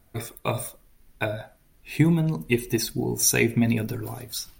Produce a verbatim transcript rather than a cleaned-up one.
of a human if this will save many other lives.